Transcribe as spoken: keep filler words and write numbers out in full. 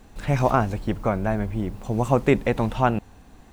ให้เขาอ่านสคริปต์ก่อนได้ไหมพี่ผมว่าเขาติดไอ้ตรงท่อน